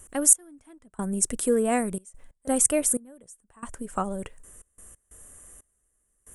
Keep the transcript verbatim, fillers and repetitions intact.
I was so intent upon these peculiarities that I scarcely noticed the path we followed.